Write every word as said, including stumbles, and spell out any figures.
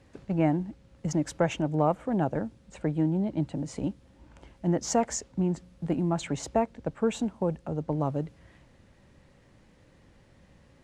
again, is an expression of love for another. It's for union and intimacy. And that sex means that you must respect the personhood of the beloved